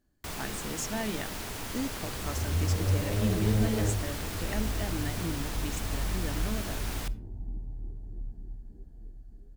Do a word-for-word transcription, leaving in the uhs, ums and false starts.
Pfizer i Sverige. I podcasten diskuterar inbjudna gäster ett aktuellt ämne inom ett visst terapiområde.